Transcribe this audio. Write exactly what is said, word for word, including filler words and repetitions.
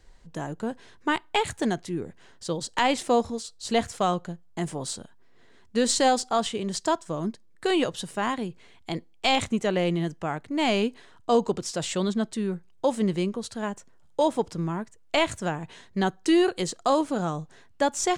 duiken, maar echte natuur, zoals ijsvogels, slechtvalken en vossen. Dus zelfs als je in de stad woont, kun je op safari. En echt niet alleen in het park, nee, ook op het station is natuur, of in de winkelstraat, of op de markt. Echt waar, natuur is overal. Dat zegt